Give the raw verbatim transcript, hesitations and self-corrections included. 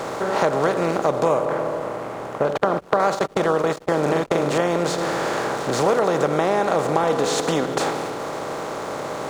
had written a book. That term prosecutor, at least here in the New King James, is literally the man of my dispute.